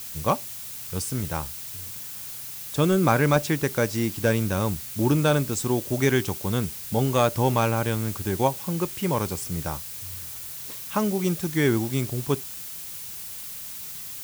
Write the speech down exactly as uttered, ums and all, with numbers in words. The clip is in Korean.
가? 였습니다. 저는 말을 마칠 때까지 기다린 다음 모른다는 뜻으로 고개를 젓고는 뭔가 더 말하려는 그들과 황급히 멀어졌습니다. 한국인 특유의 외국인 공포